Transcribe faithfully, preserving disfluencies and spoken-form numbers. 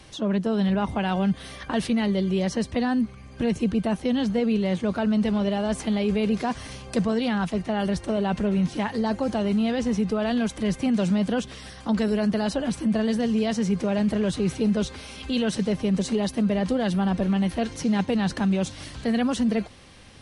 sobre todo en el Bajo Aragón, al final del día. Se esperan precipitaciones débiles, localmente moderadas en la Ibérica, que podrían afectar al resto de la provincia. La cota de nieve se situará en los trescientos metros, aunque durante las horas centrales del día se situará entre los seiscientos y los setecientos, y las temperaturas van a permanecer sin apenas cambios. Tendremos entre